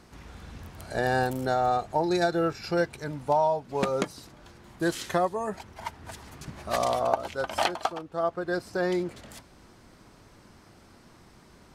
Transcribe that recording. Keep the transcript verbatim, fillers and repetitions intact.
And uh, only other trick involved was this cover uh, that sits on top of this thing.